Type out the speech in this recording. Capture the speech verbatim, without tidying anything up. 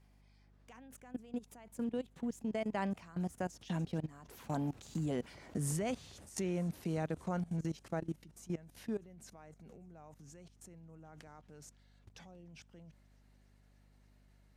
Ganz, ganz wenig Zeit zum Durchpusten, denn dann kam es das Championat von Kiel. sechzehn Pferde konnten sich qualifizieren für den zweiten Umlauf. sechzehn Nuller gab es, tollen Spring.